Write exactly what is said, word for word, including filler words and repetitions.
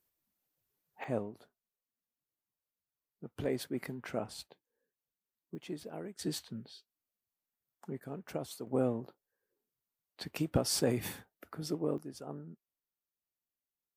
held, the place we can trust, which is our existence. We can't trust the world to keep us safe because the world is un-